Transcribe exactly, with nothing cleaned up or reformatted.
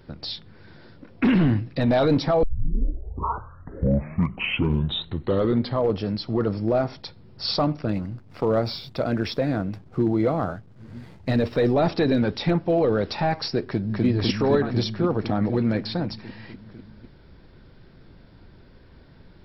And that intelligence that that intelligence would have left something for us to understand who we are. And if they left it in a temple or a text that could, could be destroyed or disappear over time, it wouldn't make sense.